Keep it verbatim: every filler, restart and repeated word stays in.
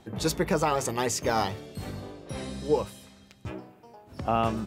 Just because I was a nice guy. Woof. Um,